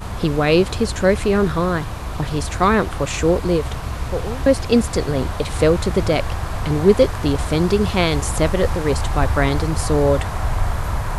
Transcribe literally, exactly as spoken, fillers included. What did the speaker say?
He waved his trophy on high, but his triumph was short-lived, for almost instantly it fell to the deck, and with it the offending hand severed at the wrist by Brandon's sword.